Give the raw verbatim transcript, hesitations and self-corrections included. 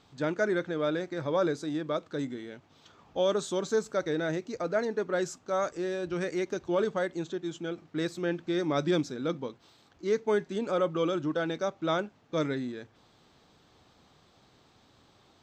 जानकारी रखने वाले के हवाले से ये बात कही गई है। और सोर्सेज का कहना है कि अदानी एंटरप्राइज का ये जो है एक क्वालिफाइड इंस्टीट्यूशनल प्लेसमेंट के माध्यम से लगभग एक पॉइंट तीन अरब डॉलर जुटाने का प्लान कर रही है।